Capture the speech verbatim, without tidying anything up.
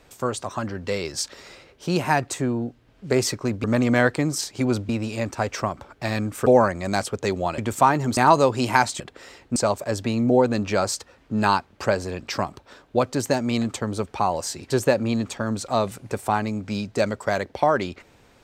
first one hundred days. He had to basically, for many Americans, he was be the anti-Trump and for boring, and that's what they wanted. To define him now, though, he has to himself as being more than just not President Trump. What does that mean in terms of policy? Does that mean in terms of defining the Democratic Party?